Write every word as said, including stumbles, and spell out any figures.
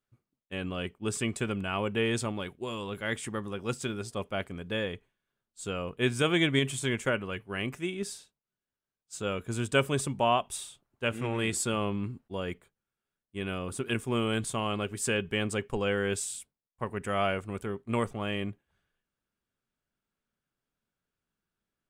And like listening to them nowadays, I'm like, whoa, like I actually remember like listening to this stuff back in the day. So it's definitely going to be interesting to try to like rank these. So, because there's definitely some bops, definitely mm. some like, you know, some influence on, like we said, bands like Polaris, Parkway Drive, North North Lane.